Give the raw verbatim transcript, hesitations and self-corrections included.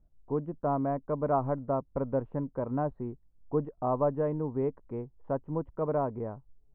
ਕੁਝ ਤਾਂ ਮੈਂ ਘਬਰਾਹਟ ਦਾ ਪ੍ਰਦਰਸ਼ਨ ਕਰਨਾ ਸੀ, ਕੁਝ ਆਵਾਜਾਈ ਨੂੰ ਵੇਖ ਕੇ ਸੱਚਮੁੱਚ ਘਬਰਾ ਗਿਆ.